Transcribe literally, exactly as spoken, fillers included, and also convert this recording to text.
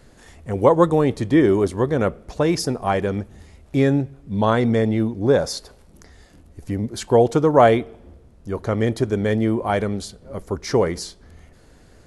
And what we're going to do is we're going to place an item in My Menu list. If you scroll to the right, you'll come into the menu items for choice.